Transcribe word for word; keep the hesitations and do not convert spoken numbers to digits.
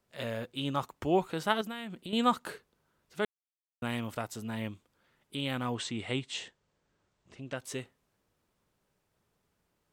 uh, Enoch Book. Is that his name? Enoch? It's a very good name if that's his name. E N O C H. I think that's it.